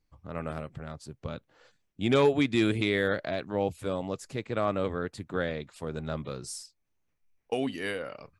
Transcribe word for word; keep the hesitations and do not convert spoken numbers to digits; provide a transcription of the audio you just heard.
I don't know how to pronounce it, but you know what we do here at Roll Film. Let's kick it on over to Greg for the numbers. Oh, yeah.